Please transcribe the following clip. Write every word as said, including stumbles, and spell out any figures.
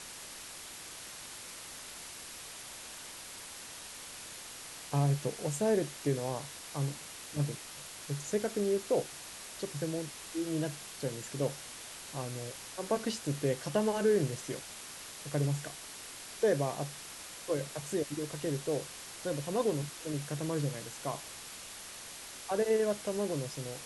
あ、えっと、抑えるっていうのは、あの、なんていうんですかね。えっと、正確に言うと、ちょっと専門的になっちゃうんですけど、あの、タンパク質って固まるんですよ。わかりますか？例えば、あ、すごい熱いお湯をかけると、例えば卵のように固まるじゃないですか。あれは卵のその